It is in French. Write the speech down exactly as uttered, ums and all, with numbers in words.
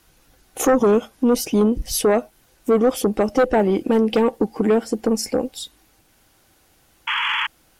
Fourrure, mousseline, soie, velours sont portés par les mannequins aux couleurs étincelantes.